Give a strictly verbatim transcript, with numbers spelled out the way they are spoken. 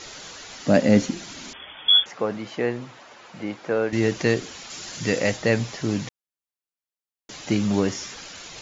but as conditions deteriorated, the attempt to things worse.